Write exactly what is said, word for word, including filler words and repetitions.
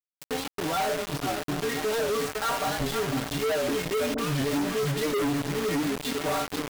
A partir do dia primeiro de junho de dois mil e vinte e quatro,